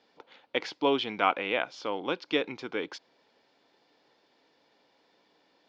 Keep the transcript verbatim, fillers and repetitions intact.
explosion dot A S. So let's get into the ex